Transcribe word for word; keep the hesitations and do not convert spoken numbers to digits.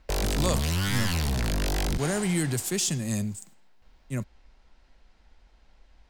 look, you know, whatever you're deficient in, you know,